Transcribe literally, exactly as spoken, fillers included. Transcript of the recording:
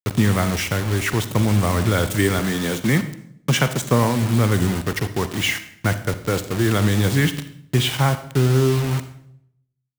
nyilvánosságra is hoztam, mondván, hogy lehet véleményezni. Most hát ezt a levegőmunkacsoport is megtette ezt a véleményezést, és hát